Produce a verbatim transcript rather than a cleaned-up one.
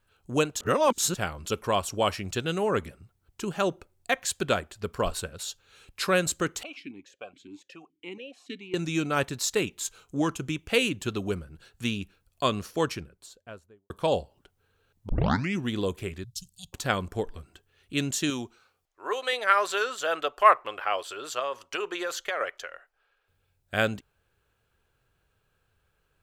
went to towns across Washington and Oregon to help expedite the process. Transportation expenses to any city in the United States were to be paid to the women, the unfortunates, as they were called. Barney relocated to uptown Portland, into rooming houses and apartment houses of dubious character, and